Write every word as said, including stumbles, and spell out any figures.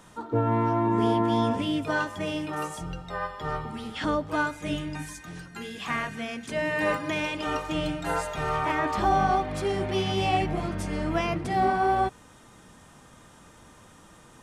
We believe all things, we hope all things, we have endured many things, and hope to be able to endure.